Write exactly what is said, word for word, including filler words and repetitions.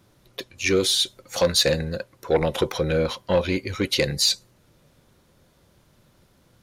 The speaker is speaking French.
Jos Fronsen pour l'entrepreneur Henri Rutiens.